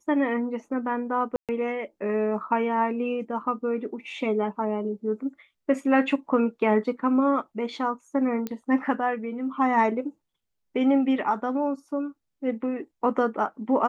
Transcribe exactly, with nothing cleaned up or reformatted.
sene öncesine ben daha böyle e, hayali, daha böyle uç şeyler hayal ediyordum. Mesela çok komik gelecek ama beş altı sene öncesine kadar benim hayalim benim bir adam olsun ve bu odada bu